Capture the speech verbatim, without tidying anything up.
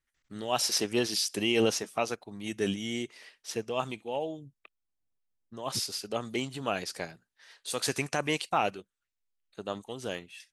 Nossa, você vê as estrelas, você faz a comida ali, você dorme igual. Nossa, você dorme bem demais, cara. Só que você tem que estar bem equipado. Você dorme com os anjos.